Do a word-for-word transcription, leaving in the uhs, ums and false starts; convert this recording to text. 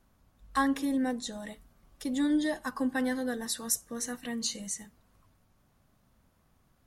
Anche il maggiore, che giunge accompagnato dalla sua sposa francese.